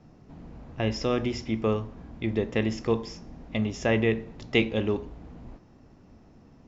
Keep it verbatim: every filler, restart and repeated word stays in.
I saw these people with the telescopes and decided to take a look